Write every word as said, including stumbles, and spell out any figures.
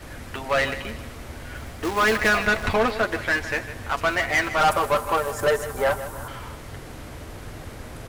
Do while की। Do while के अंदर थोड़ा सा डिफरेंस है, अपन ने एन बराबर वन को इनिशियलाइज किया